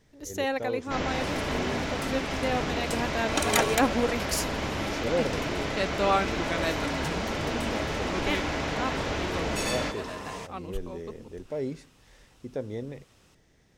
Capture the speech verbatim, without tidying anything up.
Selkälihaamaan ja sitten Teo meneeköhän täällä vähän liian hurjaksi. Et oo ankukäneitä. Del país y también